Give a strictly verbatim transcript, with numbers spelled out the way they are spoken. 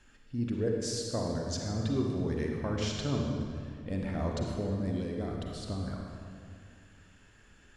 He directs scholars how to avoid a harsh tone and how to form a legato style.